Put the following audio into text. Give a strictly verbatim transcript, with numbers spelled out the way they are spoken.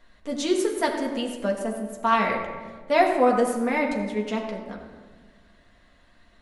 The Jews accepted these books as inspired, therefore the Samaritans rejected them.